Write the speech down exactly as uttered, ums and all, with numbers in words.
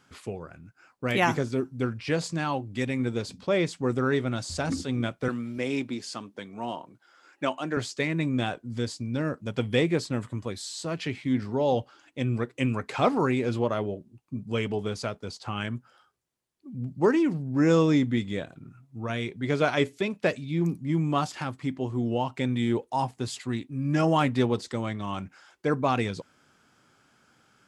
foreign, right? Yeah. Because they're they're just now getting to this place where they're even assessing that there may be something wrong. Now, understanding that this nerve, that the vagus nerve can play such a huge role in re- in recovery is what I will label this at this time. Where do you really begin, right? Because I, I think that you you must have people who walk into you off the street, no idea what's going on. Their body is